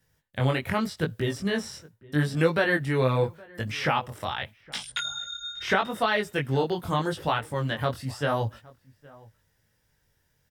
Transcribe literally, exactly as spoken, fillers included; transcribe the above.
And when it comes to business, there's no better duo than Shopify. Shopify is the global commerce platform that helps you sell